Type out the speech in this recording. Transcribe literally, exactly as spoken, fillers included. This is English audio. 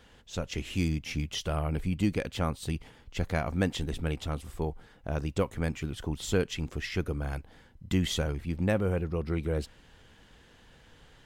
such a huge, huge star. And if you do get a chance to check out, I've mentioned this many times before, uh, the documentary that's called Searching for Sugar Man, do so. If you've never heard of Rodriguez,